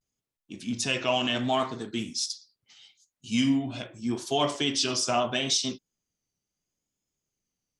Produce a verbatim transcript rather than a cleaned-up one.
if you take on that mark of the beast, you, you forfeit your salvation